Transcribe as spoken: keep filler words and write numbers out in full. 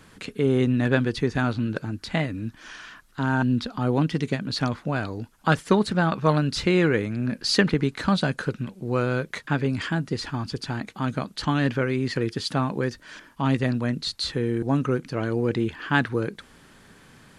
in November two thousand ten, and I wanted to get myself well. I thought about volunteering simply because I couldn't work. Having had this heart attack, I got tired very easily to start with. I then went to one group that I already had worked.